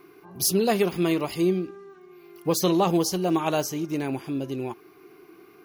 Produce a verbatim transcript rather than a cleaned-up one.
بسم الله الرحمن الرحيم، وصلى الله وسلم على سيدنا محمد وعلى